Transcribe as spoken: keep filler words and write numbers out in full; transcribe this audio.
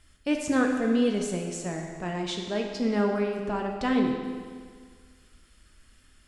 It's not for me to say, sir, but I should like to know where you thought of dining.